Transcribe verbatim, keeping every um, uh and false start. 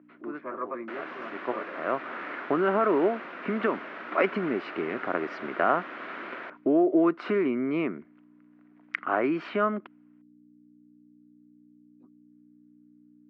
될 것 같아요. 오늘 하루 힘 좀 파이팅 내시길 바라겠습니다. 오오칠이 님, 아이 시험